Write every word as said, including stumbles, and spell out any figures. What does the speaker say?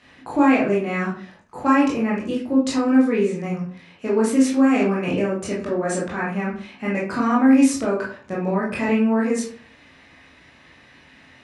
Quietly now, quite in an equal tone of reasoning. It was his way when the ill temper was upon him, and the calmer he spoke, the more cutting were his